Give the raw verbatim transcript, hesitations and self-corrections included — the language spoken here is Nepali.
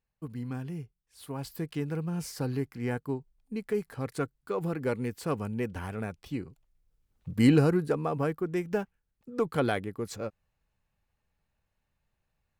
बिमाले स्वास्थ्य केन्द्रमा शल्यक्रियाको निकै खर्च कभर गर्नेछ भन्ने धारणा थियो। बिलहरू जम्मा भएको देख्दा दुःख लागेको छ।